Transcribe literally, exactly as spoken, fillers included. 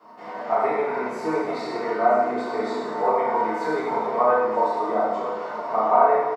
Avendo intenzioni fisse di rivelarvi io stesso, poi in condizione di continuare il vostro viaggio, ma pare